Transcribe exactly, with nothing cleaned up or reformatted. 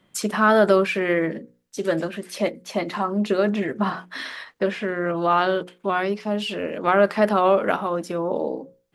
其他的都是基本都是浅浅尝辄止吧，就是玩玩一开始玩个开头，然后就